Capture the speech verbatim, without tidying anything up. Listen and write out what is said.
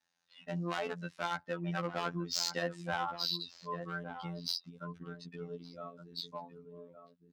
In light of the fact that we have a God who is steadfast over and against the unpredictability of this fallen world.